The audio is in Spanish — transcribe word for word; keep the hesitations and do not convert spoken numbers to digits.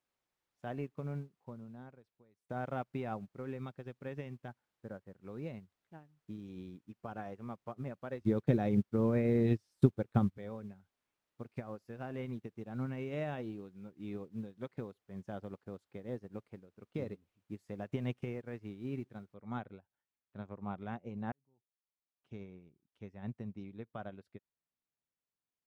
salir con, un, con una respuesta rápida a un problema que se presenta, pero hacerlo bien. Claro. Y, y para eso me ha, me ha parecido que la impro es súper campeona, porque a vos te salen y te tiran una idea y, vos no, y vos, no es lo que vos pensás o lo que vos querés, es lo que el otro quiere, y usted la tiene que recibir y transformarla, transformarla en algo que, que sea entendible para los que